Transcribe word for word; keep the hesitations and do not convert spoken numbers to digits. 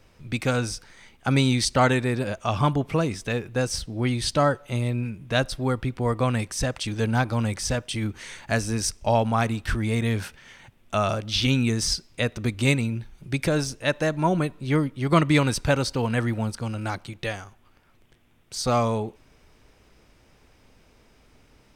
because, I mean, you started at a, a humble place. That That's where you start, and that's where people are going to accept you. They're not going to accept you as this almighty creative uh, genius at the beginning, because at that moment, you're you're going to be on this pedestal and everyone's going to knock you down. So